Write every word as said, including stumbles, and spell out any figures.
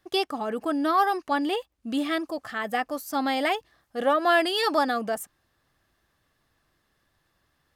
केकहरूको नरमपनले बिहानको खाजाको समयलाई रमणीय बनाउँदछ।